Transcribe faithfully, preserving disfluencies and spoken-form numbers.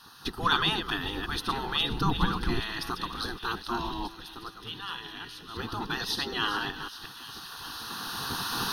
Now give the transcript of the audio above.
Sicuramente in questo momento quello che è stato presentato questa mattina è sicuramente un bel segnale.